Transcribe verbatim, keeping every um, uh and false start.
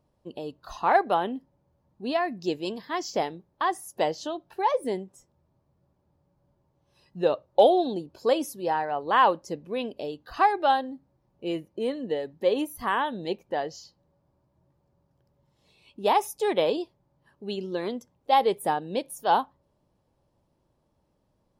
a carbon, we are giving Hashem a special present. The only place we are allowed to bring a carbon is in the Beis HaMikdash. Yesterday, we learned that it's a mitzvah